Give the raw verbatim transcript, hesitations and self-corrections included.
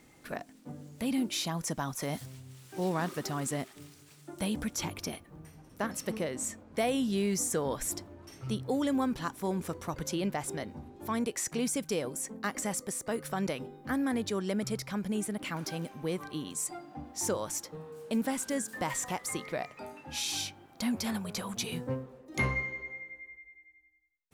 They don't shout about it or advertise it. They protect it. That's because they use Sourced, the all-in-one platform for property investment. Find exclusive deals, access bespoke funding, and manage your limited companies and accounting with ease. Sourced, investors' best-kept secret. Shh, don't tell them we told you.